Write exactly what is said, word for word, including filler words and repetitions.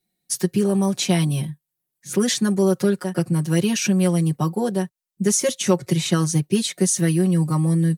Ступило молчание. Слышно было только, как на дворе шумела непогода, да сверчок трещал за печкой свою неугомонную